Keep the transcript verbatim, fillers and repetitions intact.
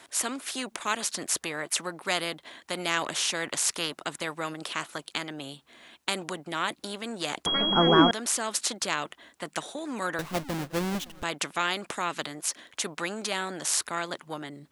Some few Protestant spirits regretted the now assured escape of their Roman Catholic enemy, and would not even yet allow themselves to doubt that the whole murder had been arranged by divine providence to bring down the Scarlet Woman,